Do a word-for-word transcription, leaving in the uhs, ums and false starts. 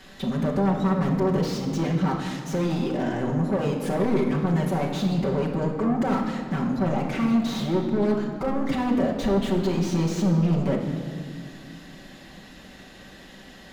什么的都要花蛮多的时间哈，所以呃我们会择日，然后呢在 T 的微博公告，那我们会来开直播，公开的抽出这些幸运的